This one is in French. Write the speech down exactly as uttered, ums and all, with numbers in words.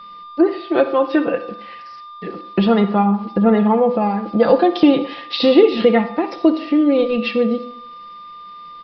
Je vais pas te mentir, j'en ai pas. J'en ai vraiment pas. Il y a aucun qui. Je te jure, je regarde pas trop de films et que je me dis.